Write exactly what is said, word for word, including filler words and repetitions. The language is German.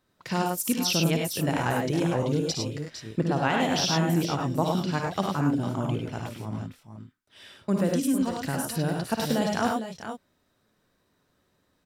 Podcasts gibt es schon jetzt in der A R D-Audiothek. Mittlerweile erscheinen sie auch im Wochentakt auf anderen Audioplattformen. Und wer diesen Podcast hört, hat vielleicht auch